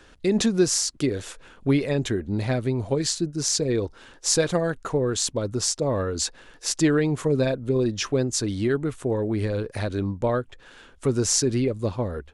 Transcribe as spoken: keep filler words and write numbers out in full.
Into the skiff we entered, and having hoisted the sail, set our course by the stars, steering for that village whence a year before we had, had embarked for the city of the heart.